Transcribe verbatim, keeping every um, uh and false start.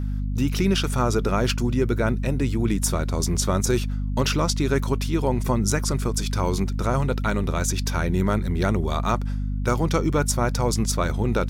Die klinische Phase drei Studie begann Ende Juli zweitausendzwanzig und schloss die Rekrutierung von sechsundvierzigtausenddreihunderteinunddreißig Teilnehmern im Januar ab, darunter über zweitausendzweihundert